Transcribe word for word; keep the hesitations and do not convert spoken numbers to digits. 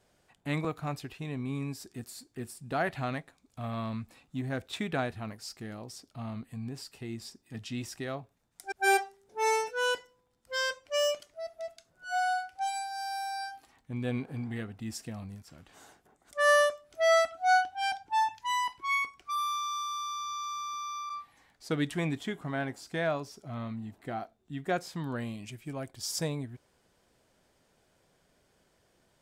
Anglo-concertina means it's it's diatonic. Um, you have two diatonic scales. Um, in this case, a G scale. And then and we have a D scale on the inside. So between the two chromatic scales, um, you've got you've got some range. If you like to sing, if you're